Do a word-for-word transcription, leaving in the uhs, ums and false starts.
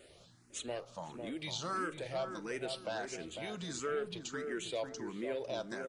smartphone. You deserve to have the latest fashions. You deserve to treat yourself to a meal at that